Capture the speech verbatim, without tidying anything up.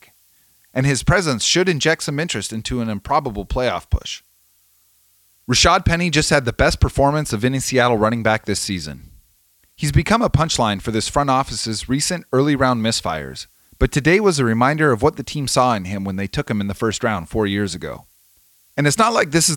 and his presence should inject some interest into an improbable playoff push. Rashad Penny just had the best performance of any Seattle running back this season. He's become a punchline for this front office's recent early-round misfires, but today was a reminder of what the team saw in him when they took him in the first round four years ago. And it's not like this is